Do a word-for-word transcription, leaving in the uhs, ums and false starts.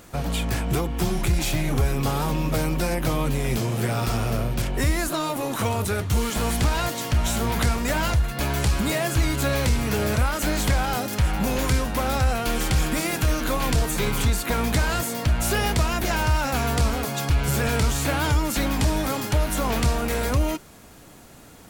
Dopóki siłę mam, będę gonił wiatr. I znowu chodzę późno spać, szukam jak, nie zliczę ile razy świat mówił pas. I tylko mocniej wciskam gaz, trzeba wiać. Zero szans i mówią po co, no nie um...